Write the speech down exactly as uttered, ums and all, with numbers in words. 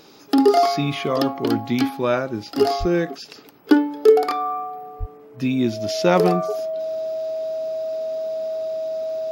C sharp or D flat is the sixth, D is the seventh,